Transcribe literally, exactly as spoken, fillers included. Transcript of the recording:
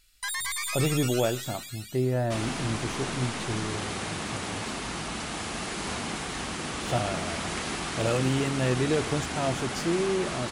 Og det kan vi bruge alle sammen. Det er en invitation til så jeg laver lige en uh, lille kunstpause til. Og